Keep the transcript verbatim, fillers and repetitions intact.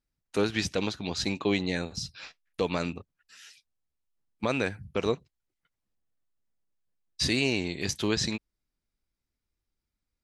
Entonces visitamos como cinco viñedos tomando. Mande, perdón. Sí, estuve cinco.